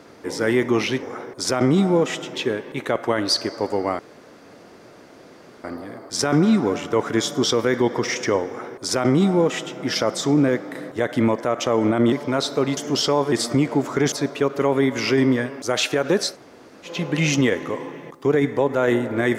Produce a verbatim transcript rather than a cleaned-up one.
za Jego życie, za miłość Cię i kapłańskie powołanie, za miłość do Chrystusowego Kościoła, za miłość i szacunek, jakim otaczał namiot na stolicy Chrystusowystników Chrysty Piotrowej w Rzymie, za świadectwo bliźniego, której bodaj najwyżej